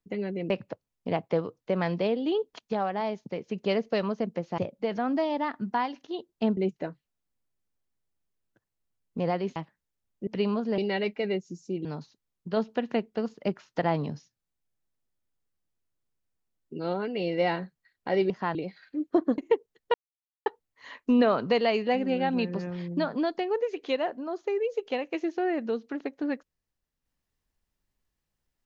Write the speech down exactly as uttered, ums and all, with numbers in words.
Tengo tiempo. Perfecto. Mira, te, te mandé el link y ahora, este, si quieres, podemos empezar. ¿De dónde era Valky en... Listo. Mira, dice, primos le que de Sicilia. Dos perfectos extraños. No, ni idea. Adivinarle. No, de la isla griega Mipos. No, no tengo ni siquiera, no sé ni siquiera qué es eso de dos perfectos extraños.